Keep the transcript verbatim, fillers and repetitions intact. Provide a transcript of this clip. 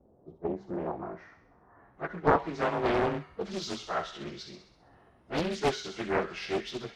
with both neural mesh. I could walk these on the way in, but this is fast and easy. I use this to figure out the shapes of the